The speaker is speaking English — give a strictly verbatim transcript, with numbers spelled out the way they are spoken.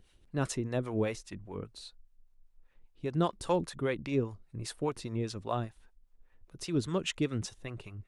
Natty never wasted words. He had not talked a great deal in his fourteen years of life, but he was much given to thinking.